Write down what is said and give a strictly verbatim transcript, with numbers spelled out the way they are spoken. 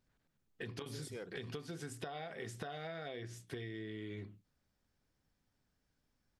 Es Entonces, cierto. entonces está, está, este,